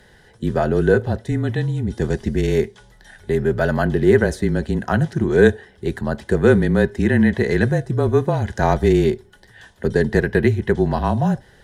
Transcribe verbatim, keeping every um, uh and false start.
ඉවලොල පත්වීමට නියමිතව තිබේ. ලේබර් බල මණ්ඩලයේ රැස්වීමකින් අනතුරුව ඒකමතිකව මෙම තීරණයට එළඹ ඇති බව වාර්තා වේ. නොදන් ටෙරටරි හිටපු මහා